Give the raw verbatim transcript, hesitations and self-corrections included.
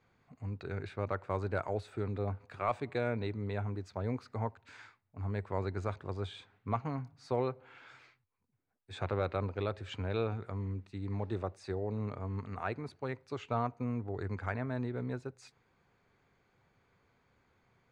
Und äh, ich war da quasi der ausführende Grafiker. Neben mir haben die zwei Jungs gehockt und haben mir quasi gesagt, was ich machen soll. Ich hatte aber dann relativ schnell ähm, die Motivation, ähm, ein eigenes Projekt zu starten, wo eben keiner mehr neben mir sitzt.